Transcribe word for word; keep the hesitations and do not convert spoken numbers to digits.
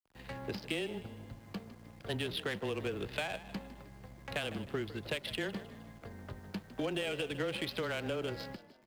the skin and just scrape a little bit of the fat. Kind of improves the texture. One day I was at the grocery store and I noticed